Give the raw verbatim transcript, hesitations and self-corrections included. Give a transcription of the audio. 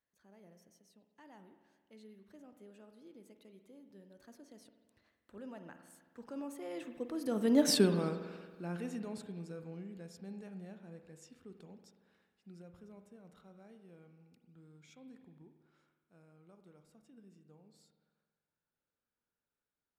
Je travaille à l'association À la rue et je vais vous présenter aujourd'hui les actualités de notre association pour le mois de mars. Pour commencer, je vous propose de revenir sur euh, la résidence que nous avons eue la semaine dernière avec la scie flottante qui nous a présenté un travail, euh, le chant des Kobos, euh, lors de leur sortie de résidence.